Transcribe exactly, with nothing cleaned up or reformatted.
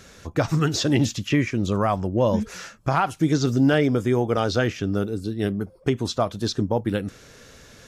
governments and institutions around the world, perhaps because of the name of the organization that, you know, people start to discombobulate.